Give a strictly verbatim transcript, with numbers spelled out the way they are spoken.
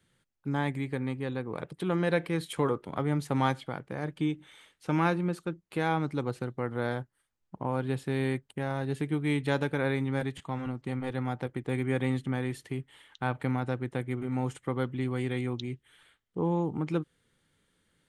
ना एग्री करने की अलग बात है, चलो मेरा केस छोड़ो, तुम अभी हम समाज पे आते हैं यार कि समाज में इसका क्या मतलब असर पड़ रहा है। और जैसे क्या, जैसे क्योंकि ज़्यादातर अरेंज मैरिज कॉमन होती है, मेरे माता पिता की भी अरेंज्ड मैरिज थी, आपके माता पिता की भी मोस्ट प्रोबेबली वही रही होगी। तो मतलब